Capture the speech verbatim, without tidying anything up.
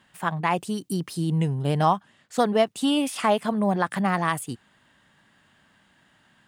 ฟังได้ที่ อี พี หนึ่งเลยเนาะส่วนเว็บที่ใช้คำนวณลัคนาราศี